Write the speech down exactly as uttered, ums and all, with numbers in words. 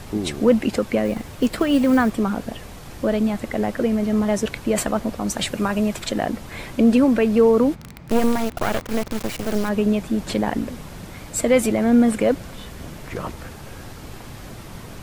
ውድ ኢትዮጵያውያን ኢትዮ ኢሉናንቲ ማህበር ወረኛ ተቀላቀሉ የመጀመሪያ ዙር ክፍያ ሰባት መቶ ሃምሳ ሺህ ብር ማግኘት ይችላሉ እንዲሁም በየወሩ የማይቋረጥ ሁለት መቶ ሺህ ብር ማግኘት ይችላሉ ስለዚህ ለመመዝገብ